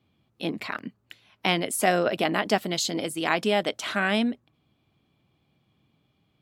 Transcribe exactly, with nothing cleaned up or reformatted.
income. And so again, that definition is the idea that time